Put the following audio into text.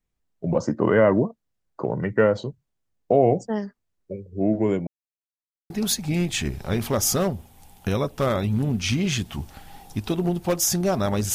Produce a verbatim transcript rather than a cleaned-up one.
un vasito de agua, como en mi caso, ou Certo. um jugo de... Tem o seguinte, a inflação, ela está em um dígito e todo mundo pode se enganar, mas